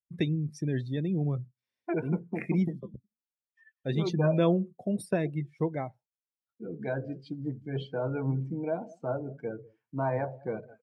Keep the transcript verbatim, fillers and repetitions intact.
não tem sinergia nenhuma. É incrível. A gente jogar. não consegue jogar. Jogar de time fechado é muito engraçado, cara. Na época,